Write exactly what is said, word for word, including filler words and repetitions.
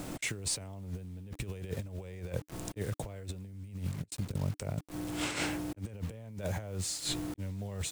capture a sound and then manipulate it in a way that it acquires a new meaning or something like that. And then a band that has, you know, more